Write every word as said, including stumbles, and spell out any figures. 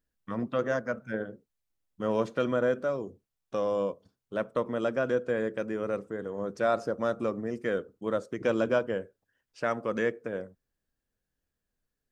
हम तो क्या करते हैं, मैं हॉस्टल में रहता हूँ, तो लैपटॉप में लगा देते हैं एक आधी हॉरर फिल्म, वो चार से पांच लोग मिलके पूरा स्पीकर लगा के शाम को देखते हैं।